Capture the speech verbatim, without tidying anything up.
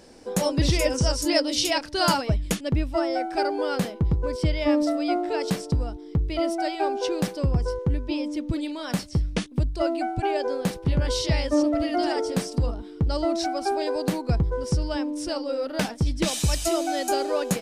Он бежит за следующей октавой, набивая карманы. Мы теряем свои качества, перестаем чувствовать, любить и понимать. В итоге преданность превращается в предательство. На лучшего своего друга насылаем целую рать. Идем по темной дороге,